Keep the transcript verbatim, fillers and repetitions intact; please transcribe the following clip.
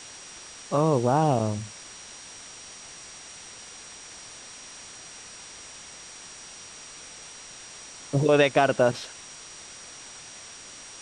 Oh, wow. Un juego de cartas.